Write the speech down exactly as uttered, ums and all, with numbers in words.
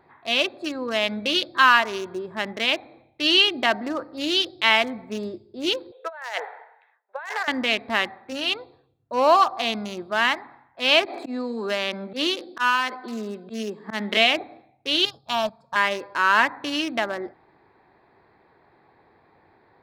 H U N D R E D hundred, T W E L V E twelve, one hundred thirteen, O N E one, H U N D R E D hundred, T H I R T double